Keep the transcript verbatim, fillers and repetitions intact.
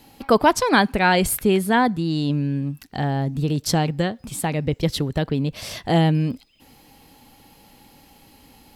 Ecco, qua c'è un'altra estesa di, uh, di Richard, ti sarebbe piaciuta, quindi... Um,